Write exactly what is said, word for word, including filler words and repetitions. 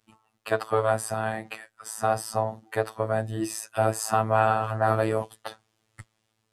quatre-vingt-cinq, cinq cent quatre-vingt-dix à Saint-Mard-la-Réorthe